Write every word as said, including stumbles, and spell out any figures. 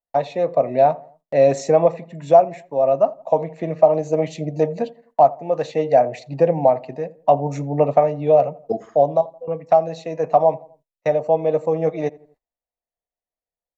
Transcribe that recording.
Ben şey yaparım ya. E, sinema fikri güzelmiş bu arada. Komik film falan izlemek için gidilebilir. Aklıma da şey gelmişti. Giderim markete. Abur cuburları falan yiyorum. Of. Ondan sonra bir tane de şeyde tamam. Telefon telefon yok.